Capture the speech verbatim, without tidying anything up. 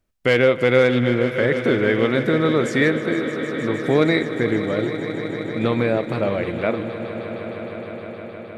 Pero, pero el mismo efecto, o sea, igualmente uno lo siente, lo pone, pero igual no me da para bailarlo.